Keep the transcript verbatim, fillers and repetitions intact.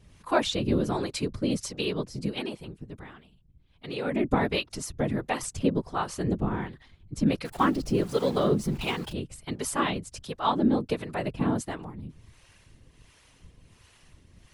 Of course, Shaky was only too pleased to be able to do anything for the brownie, and he ordered Barbaik to spread her best tablecloths in the barn, and to make a quantity of little loaves and pancakes, and besides, to keep all the milk given by the cows that morning.